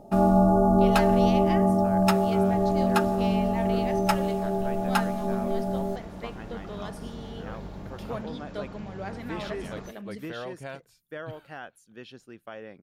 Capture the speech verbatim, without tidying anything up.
que la riegas y está chido porque la riegas pero le falta igual, no, no es todo perfecto, todo así bonito como lo hacen ahora, sino que la música. Like feral cats? Feral cats viciously fighting.